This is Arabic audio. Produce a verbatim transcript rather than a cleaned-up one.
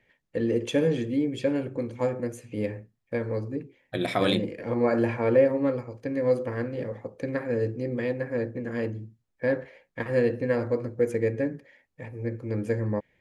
التشالنج دي مش انا اللي كنت حاطط نفسي فيها، فاهم قصدي؟ اللي حواليه. يعني هما اللي حواليا هما اللي حاطيني غصب عني، او حاطين احنا الاتنين، مع ان احنا الاتنين عادي، فاهم؟ احنا الاتنين علاقتنا كويسة جدا، احنا الاتنين كنا بنذاكر مع